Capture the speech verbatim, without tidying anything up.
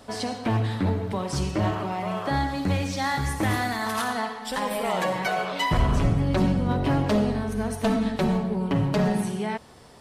Chocar um pote da quarenta me beijar, está na hora. Ai, ai, ai. Antes do digo, acabou que nós gostamos.